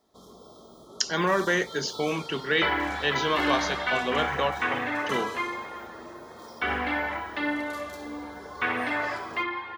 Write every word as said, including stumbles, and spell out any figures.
Emerald Bay is home to Great Exuma Classic on the web dot com tour.